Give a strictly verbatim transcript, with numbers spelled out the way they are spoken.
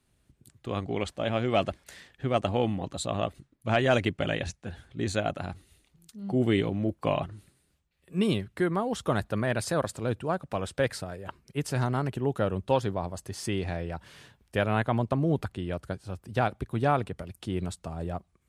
Tuohan kuulostaa ihan hyvältä, hyvältä hommalta saada vähän jälkipelejä sitten lisää tähän mm. kuvioon mukaan. Niin, kyllä mä uskon, että meidän seurasta löytyy aika paljon speksaajia. Itsehän ainakin lukeudun tosi vahvasti siihen ja tiedän aika monta muutakin, jotka jäl, pikku jälkipelit kiinnostaa ja